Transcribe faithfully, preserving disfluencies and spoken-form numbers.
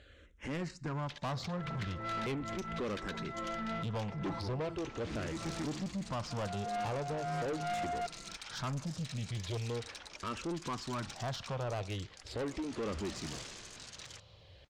Hash দেওয়া পাসওয়ার্ডগুলি encrypt করা থাকে এবং জোম্যাটোর কথায় প্রতিটি পাসওয়ার্ডে আলাদা সল্ট ছিল। সাংকেতিক লিপির জন্য আসল পাসওয়ার্ড হ্যাশ করার আগেই সল্টিং করা হয়েছিল।